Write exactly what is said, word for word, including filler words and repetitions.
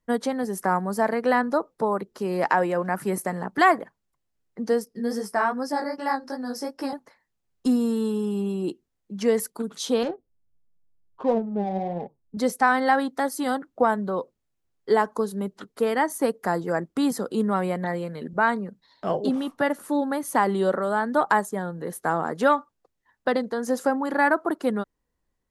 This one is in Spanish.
Noche nos estábamos arreglando porque había una fiesta en la playa. Entonces nos estábamos arreglando, no sé qué, y yo escuché como yo estaba en la habitación cuando la cosmetiquera se cayó al piso y no había nadie en el baño. Y mi Oh, perfume salió rodando hacia donde estaba yo. Pero entonces fue muy raro porque no